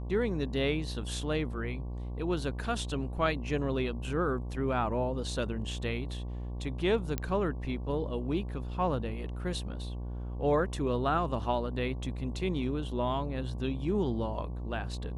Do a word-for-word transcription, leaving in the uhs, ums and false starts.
During the days of slavery, it was a custom quite generally observed throughout all the southern states to give the colored people a week of holiday at Christmas, or to allow the holiday to continue as long as the Yule log lasted.